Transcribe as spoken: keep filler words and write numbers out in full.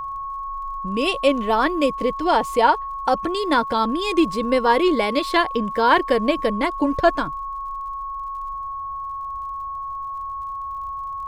में एनरान नेतृत्व आसेआ अपनी नाकामियें दी जिम्मेवारी लैने शा इन्कार करने कन्नै कुंठत आं।